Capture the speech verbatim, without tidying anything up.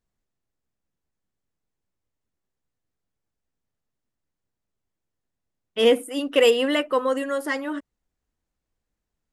Es increíble cómo de unos años